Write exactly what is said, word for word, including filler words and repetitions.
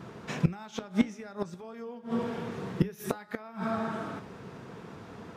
Nasza wizja rozwoju jest taka,